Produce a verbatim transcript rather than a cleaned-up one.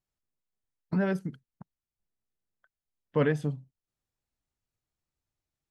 Una vez, por eso.